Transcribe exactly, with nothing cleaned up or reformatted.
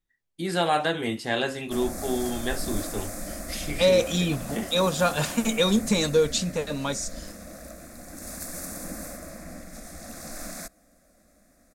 Isoladamente, elas em grupo me assustam. É, Ivo, eu já, eu entendo, eu te entendo, mas